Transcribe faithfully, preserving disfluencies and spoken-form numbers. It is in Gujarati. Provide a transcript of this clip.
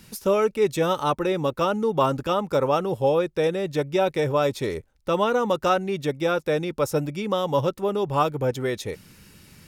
સ્થળ કે જ્યાં આપણે મકાનનું બાંધકામ કરવાનું હોય તેને જગ્યા કહેવાય છે. તમારા મકાનની જગ્યા તેની પસંદગીમાં મહત્ત્વનો ભાગ ભજવે છે.